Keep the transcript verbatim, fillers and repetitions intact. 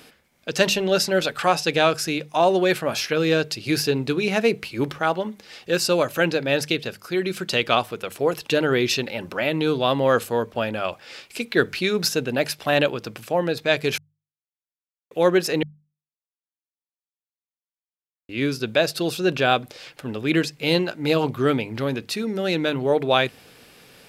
Attention listeners across the galaxy, all the way from Australia to Houston, do we have a pube problem? If so, our friends at Manscaped have cleared you for takeoff with their fourth generation and brand new Lawnmower four point oh. Kick your pubes to the next planet with the performance package orbits and your use the best tools for the job from the leaders in male grooming. Join the two million men worldwide